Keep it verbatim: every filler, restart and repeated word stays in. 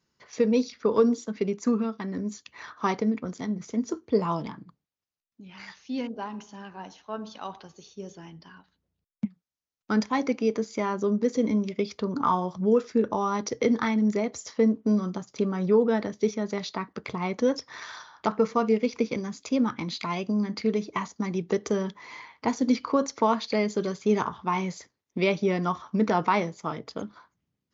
für mich, für uns und für die Zuhörerinnen heute mit uns ein bisschen zu plaudern. Ja, vielen Dank, Sarah. Ich freue mich auch, dass ich hier sein darf. Und heute geht es ja so ein bisschen in die Richtung auch Wohlfühlort in einem selbst finden und das Thema Yoga, das dich ja sehr stark begleitet. Doch bevor wir richtig in das Thema einsteigen, natürlich erstmal die Bitte, dass du dich kurz vorstellst, sodass jeder auch weiß, wer hier noch mit dabei ist heute.